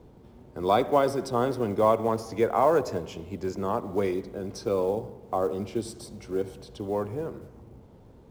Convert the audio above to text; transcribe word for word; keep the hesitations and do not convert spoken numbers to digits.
And likewise, at times when God wants to get our attention, he does not wait until our interests drift toward him.